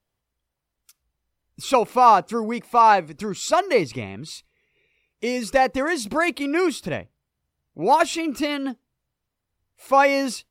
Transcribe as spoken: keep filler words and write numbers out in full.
so far through week five, through Sunday's games, is that there is breaking news today. Washington fires